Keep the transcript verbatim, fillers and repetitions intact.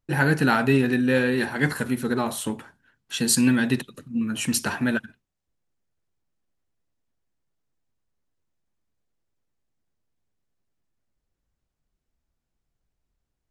الحاجات العادية دي اللي هي حاجات خفيفة كده على الصبح، مش هيحس إن معدتي مش مستحملة.